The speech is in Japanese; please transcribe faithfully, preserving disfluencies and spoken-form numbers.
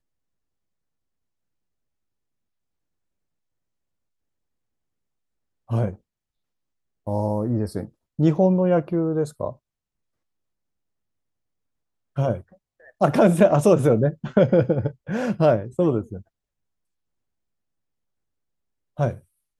はい。ああ、いいですね。日本の野球ですか？はい。あ、完全、あ、そうですよね。はい、そうですね。はい。